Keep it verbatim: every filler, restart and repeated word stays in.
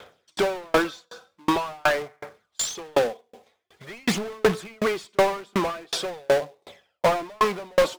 restores my soul. These words, he restores my soul, are among the most